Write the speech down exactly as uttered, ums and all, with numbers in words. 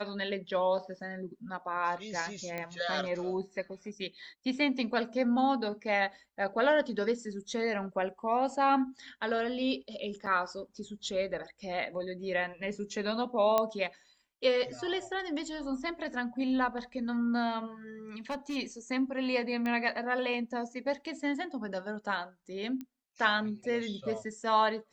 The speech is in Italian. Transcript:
stato nelle giostre, sai, nel Luna Sì, Park, sì, sì, anche montagne certo. russe, così sì, ti senti in qualche modo che eh, qualora ti dovesse succedere un qualcosa, allora lì è il caso, ti succede perché voglio dire, ne succedono pochi. E, e sulle Chiaro. strade invece io sono sempre tranquilla perché non, ehm, infatti sono sempre lì a dirmi "Raga- rallenta, sì, perché se ne sentono poi davvero tanti, Sì, lo tante di so. queste storie.